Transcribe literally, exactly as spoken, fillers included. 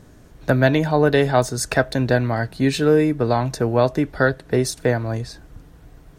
The many holiday houses kept in Denmark usually belong to wealthy Perth-based families.